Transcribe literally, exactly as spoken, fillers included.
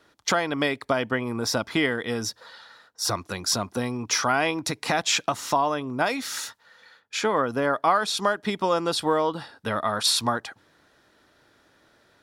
trying to make by bringing this up here is something, something, trying to catch a falling knife. Sure, there are smart people in this world. There are smart